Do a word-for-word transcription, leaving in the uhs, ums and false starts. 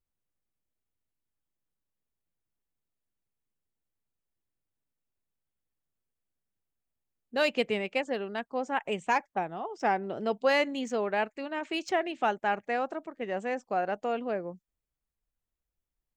No, y que tiene que ser una cosa exacta, ¿no? O sea, no, no puede ni sobrarte una ficha ni faltarte otra porque ya se descuadra todo el juego.